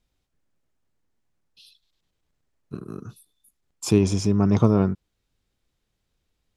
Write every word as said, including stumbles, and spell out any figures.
Mm, sí, sí, sí, manejo de...